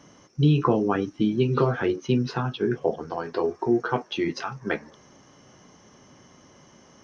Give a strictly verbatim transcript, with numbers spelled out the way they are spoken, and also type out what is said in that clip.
呢個位置應該係尖沙咀河內道高級住宅名